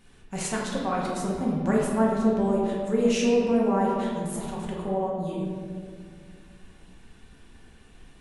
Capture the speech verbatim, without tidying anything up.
I snatched a bite of something, embraced my little boy, reassured my wife, and set off to call on you.